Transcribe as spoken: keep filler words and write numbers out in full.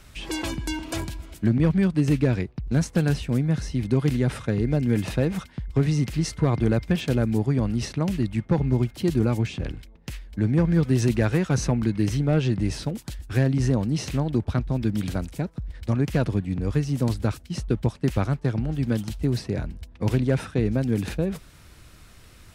Le Murmure des Égarés, l'installation immersive d'Aurélia Frey et Emmanuel Fèvre, revisite l'histoire de la pêche à la morue en Islande et du port morutier de La Rochelle. Le Murmure des Égarés rassemble des images et des sons réalisés en Islande au printemps deux mille vingt-quatre dans le cadre d'une résidence d'artistes portée par Intermonde Humanité Océane. Aurélia Frey et Emmanuel Fèvre